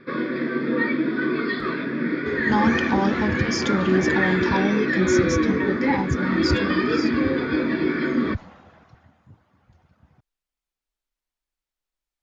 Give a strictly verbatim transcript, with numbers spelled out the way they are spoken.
Not all of these stories are entirely consistent with the Asimov stories.